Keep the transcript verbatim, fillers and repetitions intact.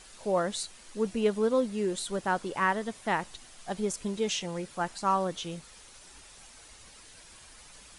course, would be of little use without the added effect of his condition reflexology.